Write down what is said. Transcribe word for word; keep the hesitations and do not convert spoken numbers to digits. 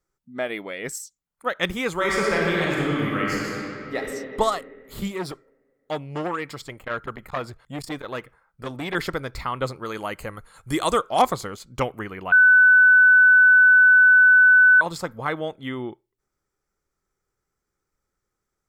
many ways. Right, and he is racist and he is the movie racist. Yes. But he is a more interesting character because you see that, like, the leadership in the town doesn't really like him. The other officers don't really like him. I'll just like, why won't you...